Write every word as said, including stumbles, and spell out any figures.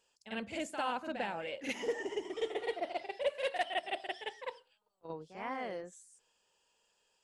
and I'm pissed off about it. Oh, yes.